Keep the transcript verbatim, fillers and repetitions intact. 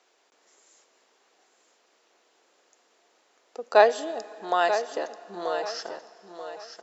покажи мастер муша